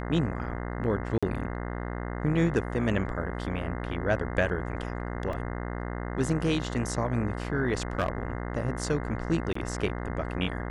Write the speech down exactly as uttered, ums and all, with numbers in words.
Meanwhile, Lord Julian, who knew the feminine part of humanity rather better than Captain Blood, was engaged in solving the curious problem that had so completely escaped the Buccaneer.